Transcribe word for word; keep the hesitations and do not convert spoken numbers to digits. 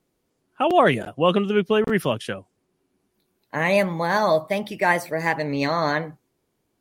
How are you? Welcome to the Big Play Reflux Show. I am well. Thank you guys for having me on.